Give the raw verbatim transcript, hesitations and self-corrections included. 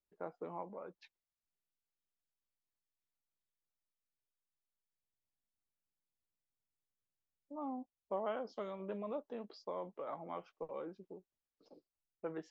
Computação e robótica. Não, só, é, só não demanda tempo só pra arrumar os códigos, pra ver se